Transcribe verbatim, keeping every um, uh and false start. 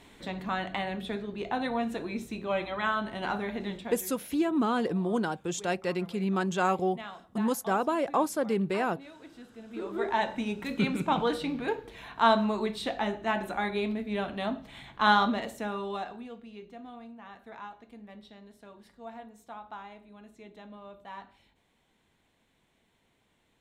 Gen Con, and I'm sure there'll be other ones that we see going around and other hidden treasures. Bis zu viermal im Monat besteigt er den Kilimanjaro und muss dabei außer dem Berg going to be over at the Good Games Publishing booth, um, which uh, that is our game if you don't know. Um, so uh, we'll be demoing that throughout the convention. So go ahead and stop by if you want to see a demo of that.